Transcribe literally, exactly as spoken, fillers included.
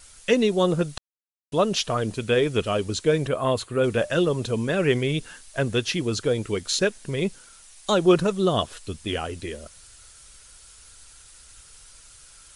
Anyone had lunchtime today that I was going to ask Rhoda Ellam to marry me, and that she was going to accept me, I would have laughed at the idea.